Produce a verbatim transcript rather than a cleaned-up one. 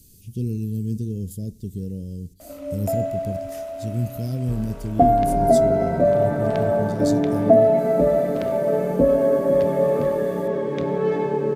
tutto l'allenamento che avevo fatto, che ero, ero troppo partito. Cioè con calma mi metto lì e faccio ricominciare a settembre.